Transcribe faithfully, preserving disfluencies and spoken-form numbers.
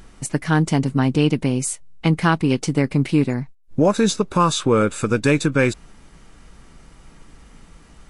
the content of my database, and copy it to their computer. What is the password for the database?